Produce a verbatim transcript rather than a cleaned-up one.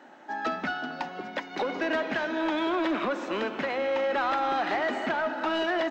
कुदरतन हुस्न तेरा है सब